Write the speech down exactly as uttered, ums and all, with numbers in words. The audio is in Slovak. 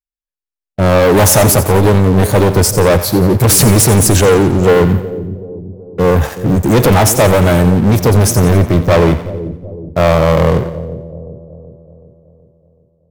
Ja sám sa pôjdem nechať otestovať. Proste myslím si, že, že je to nastavené, nikto sme si to nevypýtali.